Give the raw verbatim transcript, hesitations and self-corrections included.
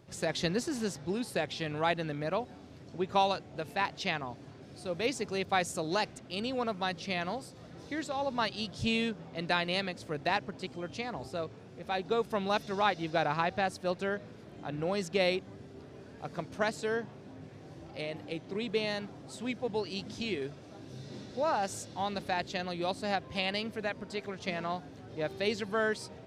section. This is this blue section right in the middle. We call it the fat channel. So basically, if I select any one of my channels, here's all of my E Q and dynamics for that particular channel. So if I go from left to right, you've got a high-pass filter, a noise gate, a compressor, and a three-band sweepable E Q. Plus, on the fat channel, you also have panning for that particular channel. You have phase reverse,